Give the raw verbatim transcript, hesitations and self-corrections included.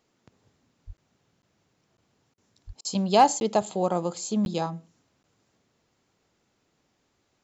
семья светофоровых семья